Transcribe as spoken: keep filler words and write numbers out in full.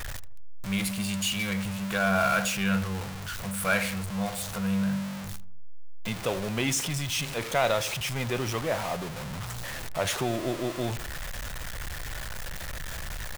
meio esquisitinho aí, que fica atirando com flash nos monstros também, né? Então, o meio esquisitinho... Cara, acho que te venderam o jogo errado, mano. Acho que o... o, o, o...